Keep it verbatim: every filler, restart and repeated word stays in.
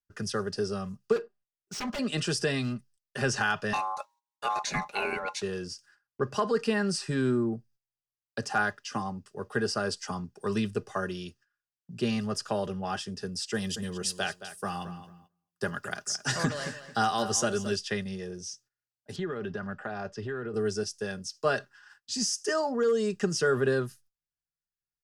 conservatism. But something interesting has happened, which is Republicans who attack Trump or criticize Trump or leave the party gain what's called in Washington strange, strange new respect, respect from, from Democrats. Democrats. Totally. uh, all of a sudden, Liz Cheney is a hero to Democrats, a hero to the resistance, but she's still really conservative.